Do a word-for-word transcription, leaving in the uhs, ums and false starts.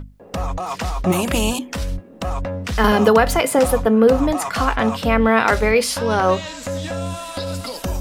Maybe. Um, the website says that the movements caught on camera are very slow.